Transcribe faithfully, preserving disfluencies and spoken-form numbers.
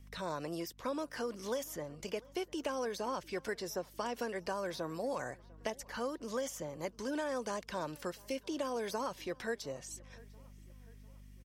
com and use promo code LISTEN to get fifty dollars off your purchase of five hundred dollars or more. That's code LISTEN at Blue Nile dot com for fifty dollars off your purchase.